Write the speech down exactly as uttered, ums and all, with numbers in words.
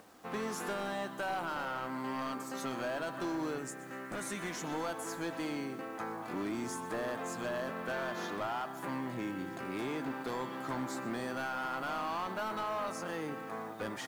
Bist du nicht daheim, wenn's so weiter tust, dann sieh ich schwarz für dich. Wo ist der zweite Schlapfen hin? Jeden Tag kommst mit einer anderen Ausrede beim